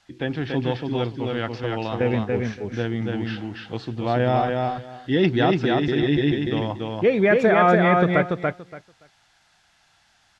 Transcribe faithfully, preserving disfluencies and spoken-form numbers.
ten, čo išiel do Steelers, bože, jak sa volá, Devin Bush. Devin Bush. To sú dvaja. Je ich viacej, je ich viacej, ale nie je to tak.